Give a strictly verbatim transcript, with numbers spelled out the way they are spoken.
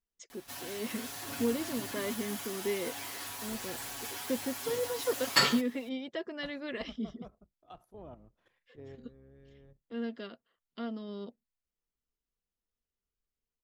しくって、もうレジも大変そうで、なんか、「これ手伝いましょうか？」っていう言いたくなるぐらい。あ、そうなの。へえ。いやなんか、あの